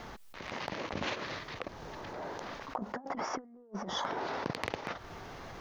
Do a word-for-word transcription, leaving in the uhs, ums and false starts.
Куда ты все лезешь?